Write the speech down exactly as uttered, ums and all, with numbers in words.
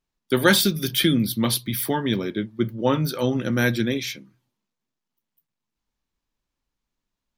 The rest of the tunes must be formulated with one's own imagination.